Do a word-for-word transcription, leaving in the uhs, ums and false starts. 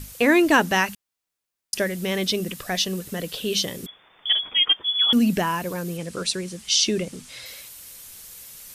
Aaron got back and started managing the depression with medication. Really bad around the anniversaries of the shooting.